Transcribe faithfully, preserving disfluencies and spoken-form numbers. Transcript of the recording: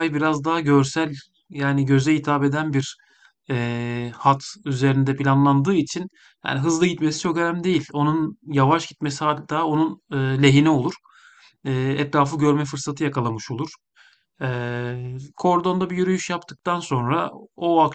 biraz daha görsel, yani göze hitap eden bir eee, hat üzerinde planlandığı için yani hızlı gitmesi çok önemli değil. Onun yavaş gitmesi hatta onun eee, lehine olur. Eee, etrafı görme fırsatı yakalamış olur. Eee, kordonda bir yürüyüş yaptıktan sonra o